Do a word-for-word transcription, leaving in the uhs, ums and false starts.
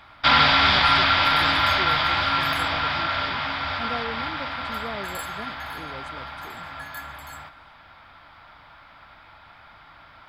And I remember pretty well what that always led to.